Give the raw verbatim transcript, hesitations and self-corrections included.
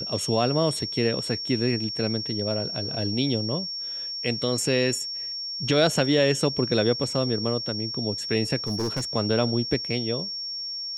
a su alma o se quiere, o se quiere literalmente llevar al, al, al niño, ¿no? Entonces, yo ya sabía eso porque le había pasado a mi hermano también como experiencia con brujas cuando era muy pequeño.